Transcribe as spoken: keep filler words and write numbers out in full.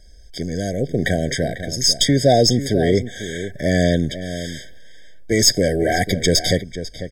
give me that open contract, because it's two thousand three, and basically Iraq had just kicked